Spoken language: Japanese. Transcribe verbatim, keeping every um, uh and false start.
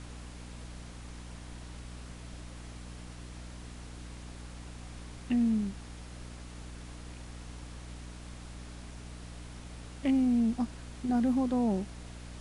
うん。ええ、あ、なるほど。